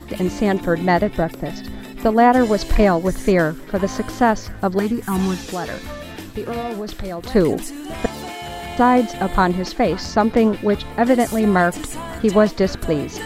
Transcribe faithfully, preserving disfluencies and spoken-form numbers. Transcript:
and Sandford met at breakfast. The latter was pale with fear for the success of Lady Elmwood's letter. The Earl was pale too, besides upon his face something which evidently marked he was displeased.